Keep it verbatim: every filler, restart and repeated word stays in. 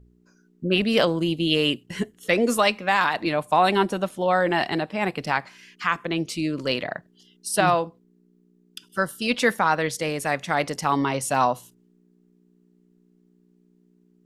maybe alleviate things like that, you know, falling onto the floor in a, in a panic attack happening to you later. So mm-hmm. for future Father's Days, I've tried to tell myself,